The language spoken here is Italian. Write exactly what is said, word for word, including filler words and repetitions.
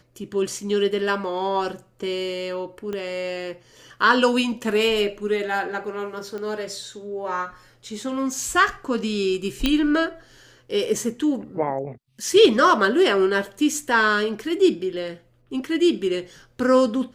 tipo Il Signore della Morte, oppure Halloween tre, pure la, la colonna sonora è sua. Ci sono un sacco di, di film e, e se tu... Wow. Sì, no, ma lui è un artista incredibile, incredibile, produttore